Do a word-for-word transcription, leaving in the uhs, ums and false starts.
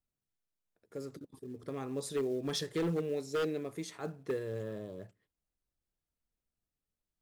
كذا طبقة في المجتمع المصري ومشاكلهم، وازاي ان مفيش حد